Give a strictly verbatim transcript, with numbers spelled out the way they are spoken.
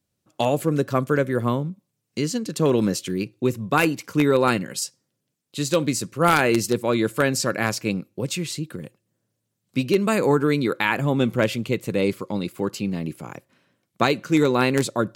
all from the comfort of your home, isn't a total mystery with Byte clear aligners. Just don't be surprised if all your friends start asking, what's your secret? Begin by ordering your at-home impression kit today for only fourteen ninety-five dollars. Byte clear aligners are